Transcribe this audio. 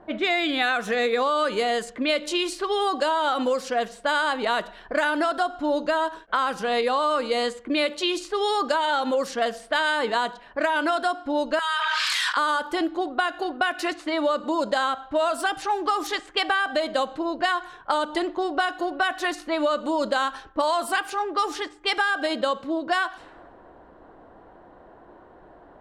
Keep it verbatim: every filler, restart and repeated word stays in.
Dzień ja żyją, jest kmieci sługa, muszę wstawiać rano do pługa. A że jo jest kmieci sługa, muszę wstawiać rano do pługa. A ten Kuba, Kuba czysty łobuda, pozaprzął go wszystkie baby do pługa. A ten Kuba, Kuba czysty łobuda, pozaprzął go wszystkie baby do pługa.